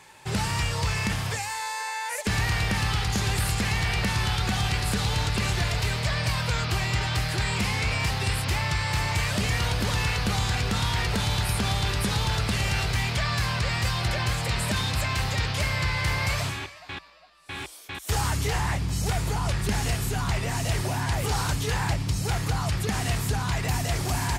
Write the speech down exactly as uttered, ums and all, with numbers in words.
Inside anyway.